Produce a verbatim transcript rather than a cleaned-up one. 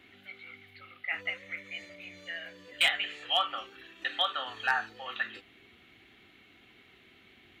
I just to look at everything in the yeah, the photo, the photo class for the